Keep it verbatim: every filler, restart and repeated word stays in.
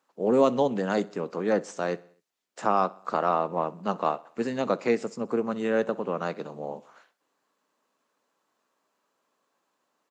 俺は飲んでないっていうのをとりあえず伝えたから、まあなんか別になんか警察の車に入れられたことはないけども、